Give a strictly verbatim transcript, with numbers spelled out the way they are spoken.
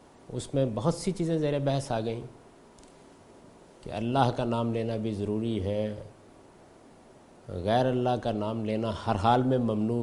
उसमें बहुत सी चीज़ें ज़ेर बहस आ गई कि अल्लाह का नाम लेना भी ज़रूरी है, गैर अल्लाह का नाम लेना हर हाल में ममनू